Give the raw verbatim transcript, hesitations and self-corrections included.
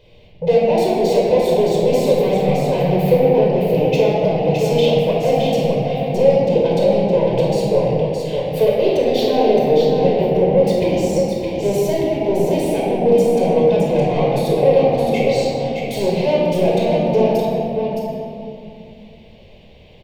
The person who supposed to be supervised and the full of the full job compensation for everything where the atomic bomb was spoiled. For international level, when they promote peace, they send people who support their nuclear arms to other countries to help the atomic bomb